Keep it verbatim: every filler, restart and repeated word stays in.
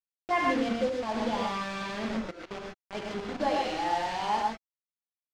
Kan dengan kalian. Baik juga ya.